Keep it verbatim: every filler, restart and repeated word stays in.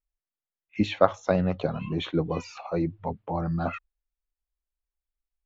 هیچ وقت سعی نکردم بهش لباسهایی با بار محو